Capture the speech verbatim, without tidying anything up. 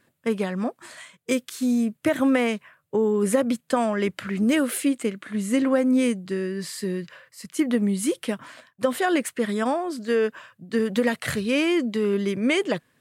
également, et qui permet aux habitants les plus néophytes et les plus éloignés de ce, ce type de musique d'en faire l'expérience, de, de, de la créer, de l'aimer, de la